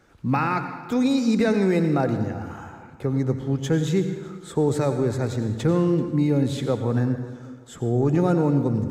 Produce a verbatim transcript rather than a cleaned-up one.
막둥이 입양이 웬 말이냐. 경기도 부천시 소사구에 사시는 정미연 씨가 보낸 소중한 원고입니다.